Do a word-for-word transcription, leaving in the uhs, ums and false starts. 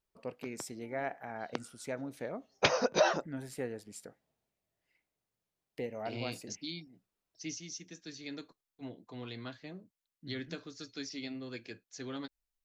motor que se llega a ensuciar muy feo. No sé si hayas visto. Pero algo eh, así. Sí, sí, sí, sí te estoy siguiendo como, como la imagen. Y ahorita justo estoy siguiendo de que seguramente